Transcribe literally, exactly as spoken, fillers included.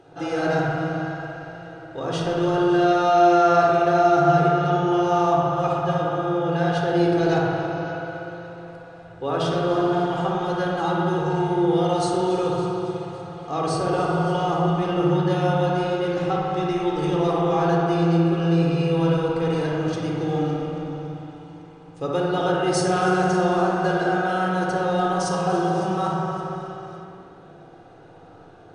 وأشهد أن لا إله إلا الله وحده لا شريك له وأشهد أن محمدًا عبده ورسوله أرسله الله بالهدى ودين الحق ليظهره على الدين كله ولو كره المشركون فبلغ الرسالة وأدى الأمانة ونصح الأمة